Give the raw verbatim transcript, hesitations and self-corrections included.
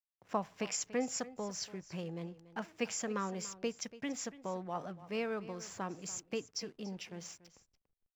For fixed principal's repayment, a fixed amount is paid to principal while a variable sum is paid to interest.